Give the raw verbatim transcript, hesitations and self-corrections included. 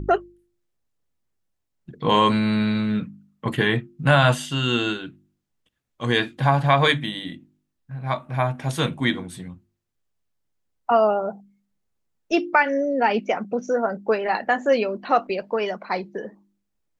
嗯，OK，那是 OK，它它会比它它它是很贵的东西吗？呃，一般来讲不是很贵啦，但是有特别贵的牌子。